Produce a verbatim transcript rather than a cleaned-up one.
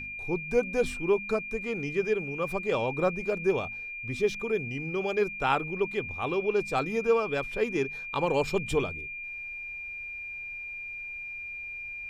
খদ্দেরদের সুরক্ষার থেকে নিজেদের মুনাফাকে অগ্রাধিকার দেওয়া, বিশেষ করে নিম্নমানের তারগুলোকে ভালো বলে চালিয়ে দেওয়া ব্যবসায়ীদের আমার অসহ্য লাগে।